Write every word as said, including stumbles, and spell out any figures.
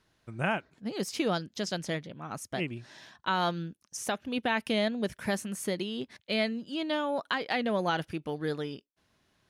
than that. I think it was two on just on Sarah J. Maas, but maybe um, sucked me back in with Crescent City. And, you know, I, I know a lot of people really